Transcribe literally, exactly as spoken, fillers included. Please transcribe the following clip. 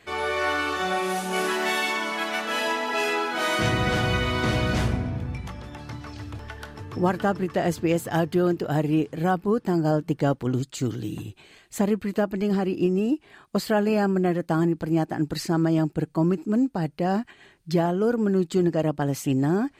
Warta Berita S B S Audio untuk hari Rabu tanggal tiga puluh Juli. Sari berita penting hari ini, Australia menandatangani pernyataan bersama yang berkomitmen pada jalur menuju negara Palestina